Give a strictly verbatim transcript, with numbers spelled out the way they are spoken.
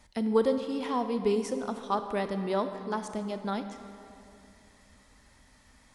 And wouldn't he have a basin of hot bread and milk last thing at night?